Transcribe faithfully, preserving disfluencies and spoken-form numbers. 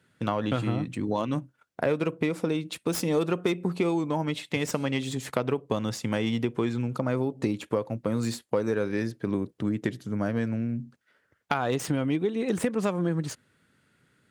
final ali uhum. de, de um ano. Aí eu dropei, eu falei, tipo assim, eu dropei porque eu normalmente tenho essa mania de ficar dropando, assim, mas depois eu nunca mais voltei. Tipo, eu acompanho uns spoilers às vezes pelo Twitter e tudo mais, mas não... Ah, esse meu amigo, ele, ele sempre usava o mesmo disco.